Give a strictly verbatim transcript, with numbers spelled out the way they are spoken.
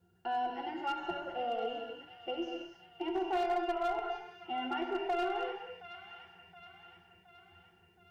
Um, and there's also a face amplifier involved and a microphone.